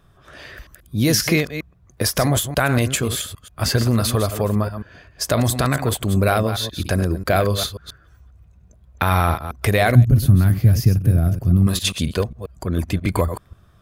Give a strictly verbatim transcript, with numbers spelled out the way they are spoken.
Y es que estamos tan hechos a ser de una sola forma, estamos tan acostumbrados y tan educados a crear un personaje a cierta edad, cuando uno es chiquito, con el típico